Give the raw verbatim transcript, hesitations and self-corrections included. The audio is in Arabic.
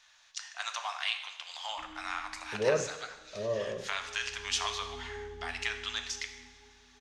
انا طبعا اي كنت منهار، انا هطلع كبار. هتهزق بقى. اه. ففضلت مش عاوز اروح. بعد كده ادونا السكيب.